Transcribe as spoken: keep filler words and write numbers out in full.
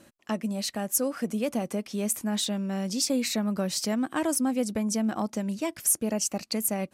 Agnieszka Cuch, dietetyk, jest naszym dzisiejszym gościem, a rozmawiać będziemy o tym, jak wspierać tarczycę